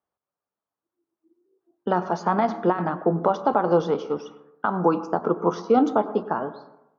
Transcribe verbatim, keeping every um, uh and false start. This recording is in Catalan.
La façana és plana, composta per dos eixos, amb buits de proporcions verticals.